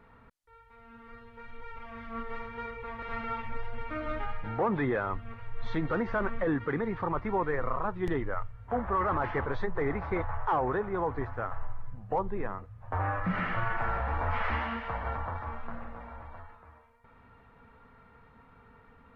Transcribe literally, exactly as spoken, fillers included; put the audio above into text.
Bon dia. Sintonizan el primer informativo de Radio Lleida, un programa que presenta y dirige Aurelio Bautista. Bon dia.